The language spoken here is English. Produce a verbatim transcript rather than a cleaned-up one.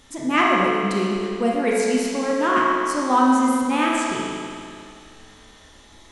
It doesn't matter what you do, whether it's useful or not, so long as it's nasty.